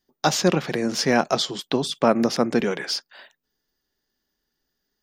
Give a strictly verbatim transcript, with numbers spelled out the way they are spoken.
Hace referencia a sus dos bandas anteriores.